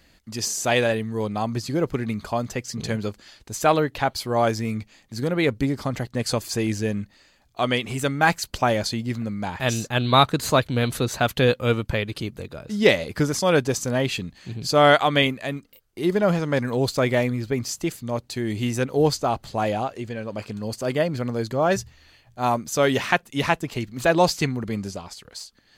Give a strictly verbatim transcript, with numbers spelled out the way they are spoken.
just say that in raw numbers. You've got to put it in context in yeah. terms of the salary cap's rising. There's going to be a bigger contract next off season. I mean, he's a max player, so you give him the max. And and markets like Memphis have to overpay to keep their guys. Yeah, because it's not a destination. Mm-hmm. So, I mean, and even though he hasn't made an All-Star game, he's been stiff not to. He's an All-Star player, even though not making an All-Star game. He's one of those guys. Um, so you had you had to keep him. If they lost him, it would have been disastrous.